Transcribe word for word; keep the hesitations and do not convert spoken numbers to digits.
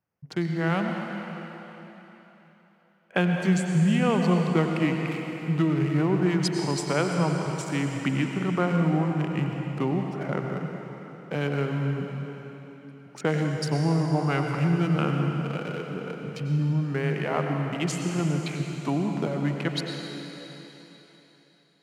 te gaan. En het is niet alsof dat ik door heel deze proces dan per se beter ben geworden in geduld hebben. Um, ik zeg het, sommige van mijn vrienden en uh, die noemen mij ja, de meester in het geduld hebben. Ik heb